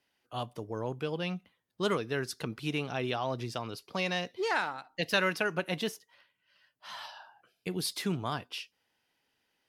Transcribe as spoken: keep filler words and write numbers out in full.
of the world building. Literally, there's competing ideologies on this planet. Yeah. Et cetera, et cetera. But it just, it was too much.